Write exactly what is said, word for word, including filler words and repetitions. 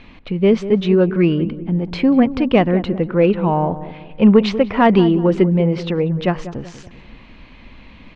To this the Jew agreed, and the two went together to the great hall, in which the Kadi was administering justice.